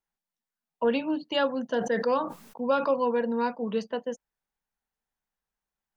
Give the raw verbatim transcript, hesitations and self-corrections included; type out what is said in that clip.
Hori guztia bultzatzeko, Kubako gobernuak ureztatze zerbitzua sortu zuen.